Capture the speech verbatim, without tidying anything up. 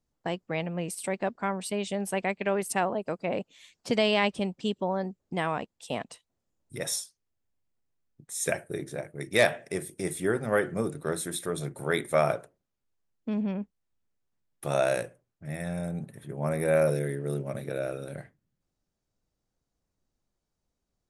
like randomly strike up conversations. Like I could always tell, like, okay, today I can people and now I can't. Yes. Exactly. Exactly. Yeah. If, if you're in the right mood, the grocery store is a great vibe. Mm-hmm. But man, if you want to get out of there, you really want to get out of there.